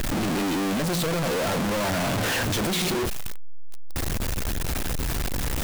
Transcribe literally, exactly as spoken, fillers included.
الناس الصغيرة مش هتشتري